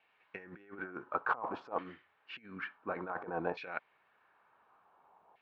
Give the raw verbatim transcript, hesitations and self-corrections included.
and be able to accomplish something huge like knocking down that shot.